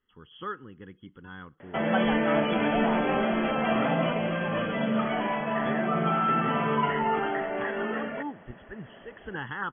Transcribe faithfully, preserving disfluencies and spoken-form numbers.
So we're certainly going to keep an eye out for it. Oh, it's been six and a half.